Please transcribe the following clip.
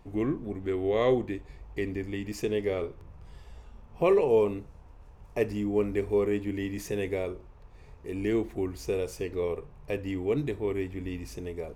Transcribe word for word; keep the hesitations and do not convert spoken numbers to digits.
ngol ɓurɓe wawde e nder leydi Sénégal. holo on adi wonde hoorejo leydi Sénégal? e Léopold Sédar Senghor adi wonde hoorejo leydi Sénégal.